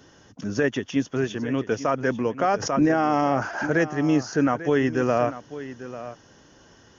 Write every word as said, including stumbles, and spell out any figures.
zece cincisprezece minute s-a deblocat, ne-a retrimis înapoi de la